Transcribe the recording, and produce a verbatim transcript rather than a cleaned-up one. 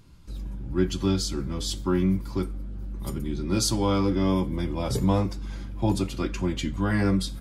ridgeless or no spring clip. I've been using this a while ago, maybe last month. Holds up to like twenty-two grams.